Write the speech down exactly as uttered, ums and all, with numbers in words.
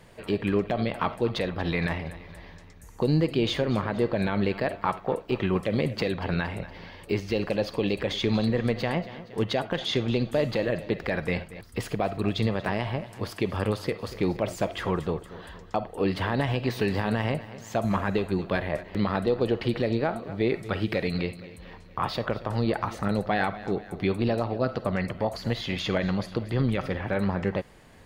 एक लोटा में आपको जल भर लेना है। कुंदकेश्वर महादेव का नाम लेकर आपको एक लोटे में जल भरना है। इस जल कलश को लेकर शिव मंदिर में जाएं और जाकर शिवलिंग पर जल अर्पित कर दें। इसके बाद गुरुजी ने बताया है उसके भरोसे उसके ऊपर सब छोड़ दो। अब उलझाना है कि सुलझाना है, सब महादेव के ऊपर है। महादेव को जो ठीक लगेगा वे वही करेंगे। आशा करता हूँ यह आसान उपाय आपको उपयोगी लगा होगा। तो कमेंट बॉक्स में श्री शिवाय नमस्तुभ्यम या फिर हर हर महादेव टाइप